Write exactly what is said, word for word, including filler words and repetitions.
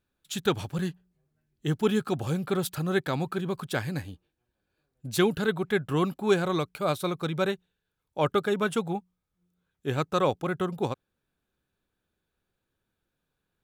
ନିଶ୍ଚିତ ଭାବରେ ଏପରି ଏକ ଭୟଙ୍କର ସ୍ଥାନରେ କାମ କରିବାକୁ ଚାହେଁ ନାହିଁ, ଯେଉଁଠାରେ ଗୋଟେ ଡ୍ରୋନ୍‌କୁ ଏହାର ଲକ୍ଷ୍ୟ ହାସଲ କରିବାରେ ଅଟକାଇବା ଯୋଗୁଁ ଏହା ତା'ର ଅପରେଟରଙ୍କୁ ହ